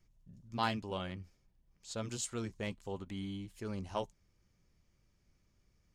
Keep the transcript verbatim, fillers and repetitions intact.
mind-blowing. So I'm just really thankful to be feeling healthy.